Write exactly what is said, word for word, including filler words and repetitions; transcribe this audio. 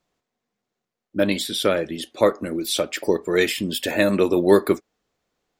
Many societies partner with such corporations to handle the work of